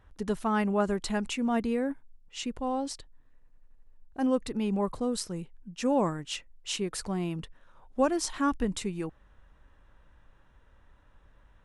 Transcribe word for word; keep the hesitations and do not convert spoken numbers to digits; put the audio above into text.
"Did the fine weather tempt you, my dear?" She paused and looked at me more closely. "George," she exclaimed, "what has happened to you?"